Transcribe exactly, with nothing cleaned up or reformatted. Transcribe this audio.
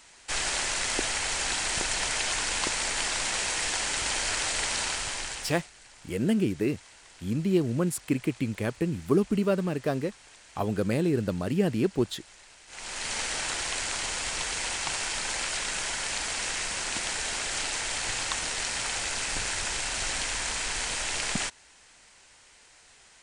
ச்சே, என்னங்க இது! இந்திய உமென்ஸ் கிரிக்கெட் டீம் கேப்டன் இவ்ளோ பிடிவாதமா இருக்காங்க, அவங்க மேல இருந்த மரியாதையே போச்சு.